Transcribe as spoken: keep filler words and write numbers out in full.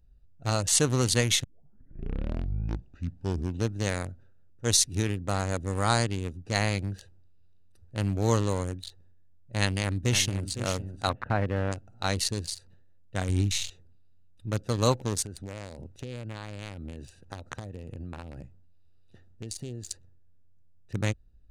uh, civilization. The people who lived there, persecuted by a variety of gangs and warlords and ambitions, and ambitions of Al-Qaeda, ISIS, Daesh, but the locals as well. J N I M is Al-Qaeda in Mali. This is to make